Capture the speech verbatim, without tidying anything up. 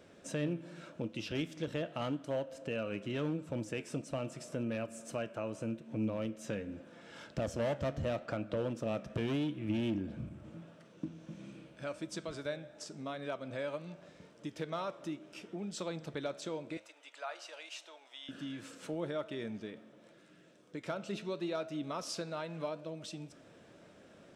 und die schriftliche Antwort der Regierung vom sechsundzwanzigsten März zweitausendneunzehn. Das Wort hat Herr Kantonsrat Böi, Wil. Herr Vizepräsident, meine Damen und Herren, die Thematik unserer Interpellation geht in die gleiche Richtung wie die vorhergehende. Bekanntlich wurde ja die Masseneinwanderung